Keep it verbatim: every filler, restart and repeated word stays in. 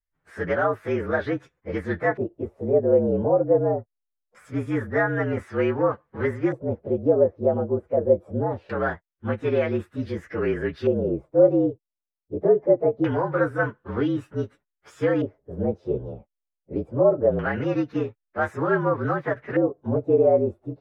собирался изложить результаты исследований Моргана в связи с данными своего, в известных пределах, я могу сказать, нашего материалистического изучения истории, и только таким образом выяснить все их значение. Ведь Морган в Америке по-своему вновь открыл материалистический